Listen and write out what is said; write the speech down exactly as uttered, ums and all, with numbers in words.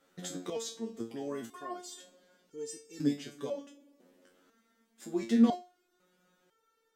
to the gospel of the glory of Christ, who is the image of God. For we do not